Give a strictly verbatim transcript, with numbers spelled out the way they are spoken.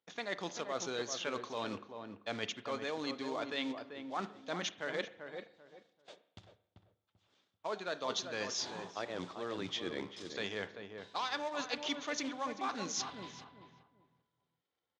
I think I could survive the Shadow Clone damage because they only do, I think, one damage per hit. How did I dodge this? I am clearly cheating. Stay here. Stay here. Oh, I'm always. I keep pressing the wrong buttons.